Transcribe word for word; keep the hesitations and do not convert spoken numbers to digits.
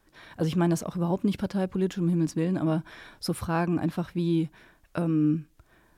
Also ich meine das auch überhaupt nicht parteipolitisch, um Himmels Willen, aber so Fragen einfach wie, ähm,